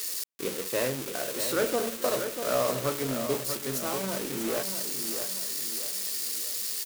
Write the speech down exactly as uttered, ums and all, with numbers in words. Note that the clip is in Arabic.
يعني فاهم سترايكر محترم، مهاجم بوكس تسعة